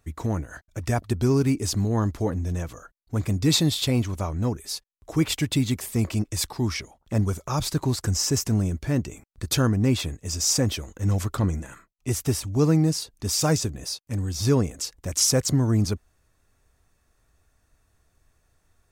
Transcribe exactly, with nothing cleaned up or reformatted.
every corner, adaptability is more important than ever. When conditions change without notice, quick strategic thinking is crucial. And with obstacles consistently impending, determination is essential in overcoming them. It's this willingness, decisiveness, and resilience that sets Marines apart.